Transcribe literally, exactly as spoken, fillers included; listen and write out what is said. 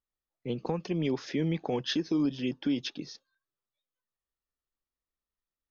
Encontre-me o filme com o título de Twitches